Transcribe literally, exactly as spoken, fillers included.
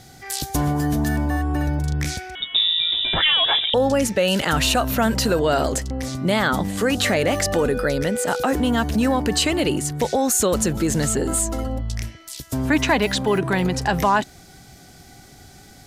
Always been our shopfront to the world. Now, free trade export agreements are opening up new opportunities for all sorts of businesses. Free trade export agreements are vital